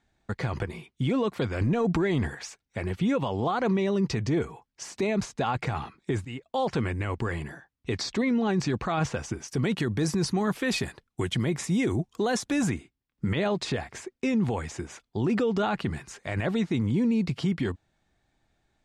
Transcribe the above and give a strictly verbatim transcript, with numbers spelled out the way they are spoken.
company, you look for the no-brainers. And if you have a lot of mailing to do, Stamps dot com is the ultimate no-brainer. It streamlines your processes to make your business more efficient, which makes you less busy. Mail checks, invoices, legal documents, and everything you need to keep your